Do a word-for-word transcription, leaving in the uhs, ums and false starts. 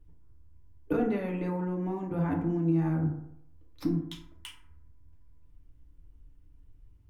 ɗo nder lewru mawndu ha duniyaaru.